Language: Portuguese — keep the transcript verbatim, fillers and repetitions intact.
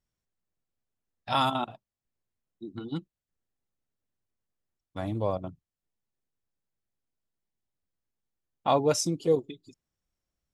Ah, uhum, vai embora. Algo assim que eu vi que